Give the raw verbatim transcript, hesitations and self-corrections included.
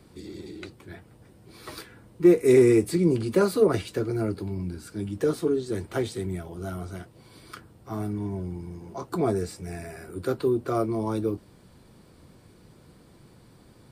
で、えー、次にギターソロが弾きたくなると思うんですが、ギターソロ自体に大した意味はございません。あのー、あくまでですね、歌と歌の間を